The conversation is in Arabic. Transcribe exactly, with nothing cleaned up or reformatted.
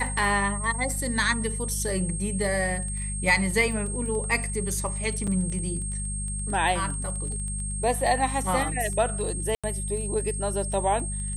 هحس ان عندي فرصة جديدة، يعني زي ما بيقولوا اكتب صفحتي من جديد. معاهم. اعتقد بس انا اه حاساها برضو زي ما انت بتقولي وجهة نظر طبعا،